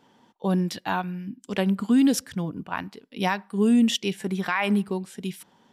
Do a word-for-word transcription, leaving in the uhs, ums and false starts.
Und ähm, oder ein grünes Knotenband. Ja, grün steht für die Reinigung, für die